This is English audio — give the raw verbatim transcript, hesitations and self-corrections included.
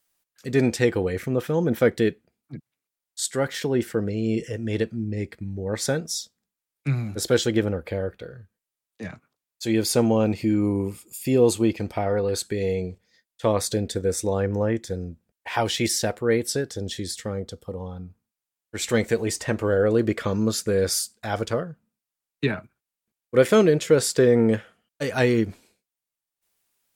it didn't take away from the film. In fact, it structurally for me, it made it make more sense, mm. especially given her character. Yeah. So you have someone who feels weak and powerless being tossed into this limelight, and how she separates it, and she's trying to put on her strength, at least temporarily, becomes this avatar. Yeah. What I found interesting, I, I